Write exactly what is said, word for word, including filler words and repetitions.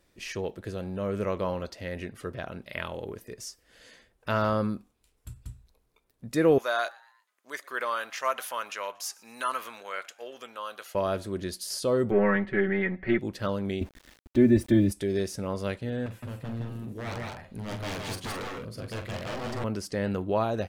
short because I know that I'll go on a tangent for about an hour with this. Um, did all that with Gridiron, tried to find jobs. None of them worked. All the nine to fives were just so boring to me, and people telling me, do this, do this, do this. And I was like, yeah, fucking why? And like, I, just, just, I was like, okay, I want to understand the why the